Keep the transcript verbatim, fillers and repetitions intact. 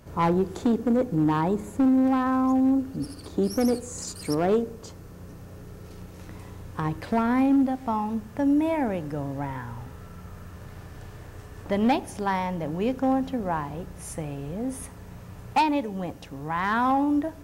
Are you keeping it nice and round? Keeping it straight? I climbed up on the merry-go-round. The next line that we're going to write says, and it went round